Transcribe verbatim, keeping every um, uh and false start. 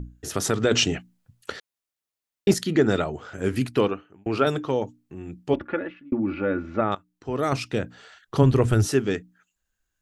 Państwa serdecznie. Ukraiński generał Wiktor Murzenko podkreślił, że za porażkę kontrofensywy